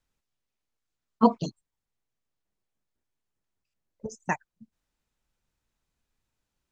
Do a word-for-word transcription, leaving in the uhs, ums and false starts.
Ok, exacto.